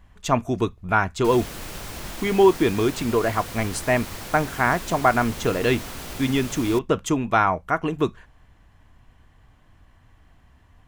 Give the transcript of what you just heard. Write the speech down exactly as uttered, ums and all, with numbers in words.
trong khu vực và châu Âu. Quy mô tuyển mới trình độ đại học ngành ét tê em tăng khá trong ba năm trở lại đây, tuy nhiên chủ yếu tập trung vào các lĩnh vực